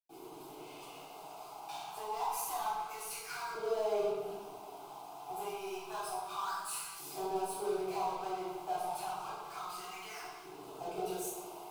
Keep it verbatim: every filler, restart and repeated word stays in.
And that's where the calibrated bezel template comes in again. I can just